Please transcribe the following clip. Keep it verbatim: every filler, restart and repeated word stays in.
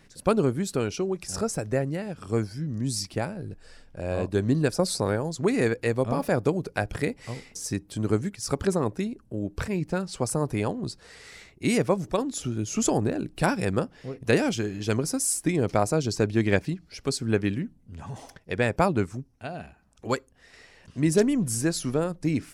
C'est pas une revue, c'est un show, oui, qui sera sa dernière revue musicale euh, oh. de dix-neuf cent soixante et onze. Oui, elle, elle va pas oh. en faire d'autres après. Oh. C'est une revue qui sera présentée au printemps soixante et onze. Et elle va vous prendre sous, sous son aile, carrément. Oui. D'ailleurs, je, j'aimerais ça citer un passage de sa biographie. Je ne sais pas si vous l'avez lu. Non. Eh bien, elle parle de vous. Ah. Oui. Mes amis me disaient souvent « T'es